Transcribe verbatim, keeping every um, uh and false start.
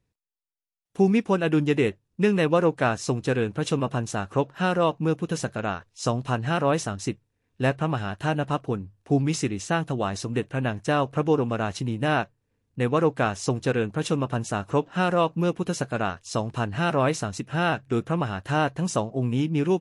ภูมิพลอดุลยเดชเนื่องในวโรกาสทรงเจริญพระชนมพรรษาครบห้ารอบเมื่อพุทธศักราชสองพันห้าร้อยสามสิบและพระมหาธาตุนภพลภูมิสิริสร้างถวายสมเด็จพระนางเจ้าพระบรมราชินีนาถในวโรกาสทรงเจริญพระชนมพรรษาครบห้ารอบเมื่อพุทธศักราชสองพันห้าร้อยสามสิบห้าโดยพระมหาธาตุทั้งสององค์นี้มีรูป